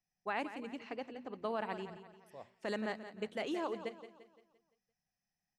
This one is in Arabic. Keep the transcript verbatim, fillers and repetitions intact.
وعارف ان دي الحاجات اللي انت بتدور عليها. صح. فلما بتلاقيها قدام